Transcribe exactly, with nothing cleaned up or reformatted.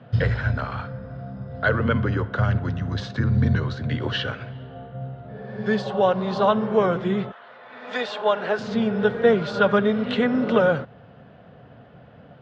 Ehana, I remember your kind when you were still minnows in the ocean. This one is unworthy. This one has seen the face of an enkindler.